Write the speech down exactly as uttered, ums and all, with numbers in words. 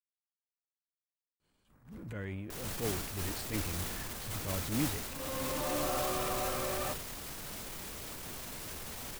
very uh, forward with its thinking with regard to music.